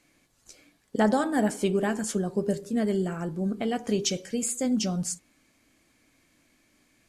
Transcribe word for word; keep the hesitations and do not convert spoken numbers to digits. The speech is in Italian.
La donna raffigurata sulla copertina dell'album è l'attrice Kristen Johnston.